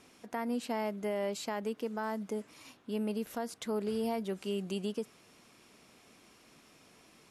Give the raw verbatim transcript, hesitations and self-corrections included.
पता नहीं, शायद शादी के बाद ये मेरी फ़र्स्ट होली है जो कि दीदी के